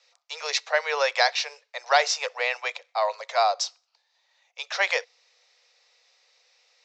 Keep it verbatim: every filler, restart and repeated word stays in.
English Premier League action and racing at Randwick are on the cards. In cricket,